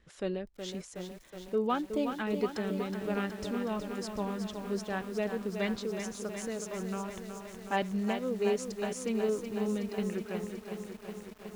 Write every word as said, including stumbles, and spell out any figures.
"Philip," she said, "the one thing I determined when I threw out this pond was that whether the venture was a success or not, I'd never waste a single moment in regret.